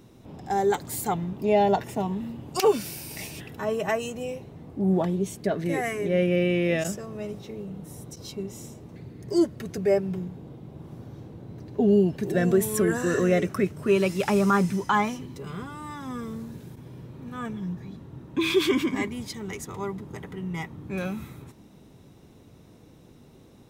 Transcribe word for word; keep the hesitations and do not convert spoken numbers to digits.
Uh, laksam. Ya, yeah, laksam. Uff. Air air dia. Uh, air dia sedap je. Kan? Ya, ya, ya, ya. So many drinks to choose. Uh, putu bambu. Oh, putu bambu is so right. good. Oh, ya, ada kuih-kuih lagi. Ayam madu ai. Now I'm hungry. Tadi macam like sebab baru buka daripada nap. Ya. Yeah.